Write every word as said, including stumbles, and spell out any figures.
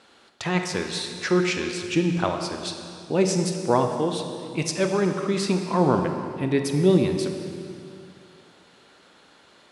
Taxes, churches, gin palaces, licensed brothels, its ever-increasing armament, and its millions of